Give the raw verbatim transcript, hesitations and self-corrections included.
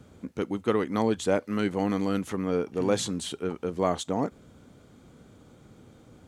but we've got to acknowledge that and move on and learn from the, the lessons of, of last night.